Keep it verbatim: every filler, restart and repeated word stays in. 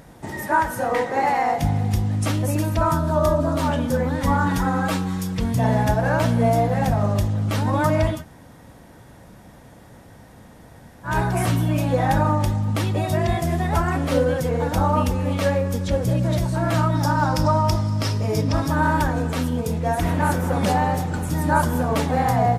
It's not so bad. He's gone cold, I'm wondering why. Morning. I can't see at all. Even if I could, it'd all be great. But the picture on my wall, in my mind, that's not so bad. It's not so bad.